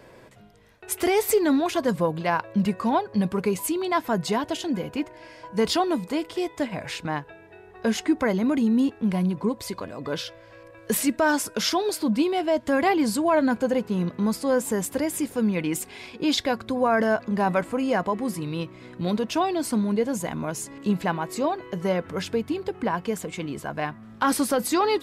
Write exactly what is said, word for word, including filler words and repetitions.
Stresi në moshat e vogla ndikon në përkeqësimin afatgjat të shëndetit dhe çon në vdekje të hershme. Është ky paralajmërimi nga një grup psikologësh. Sipas shumë studimeve të realizuara në këtë drejtim, mësohet se stresi i fëmijërisë i shkaktuar nga varfëria apo abuzimi mund të çojë në sëmundje të zemrës, inflamacion dhe përshpejtim të plakjes së qelizave. Asociacioni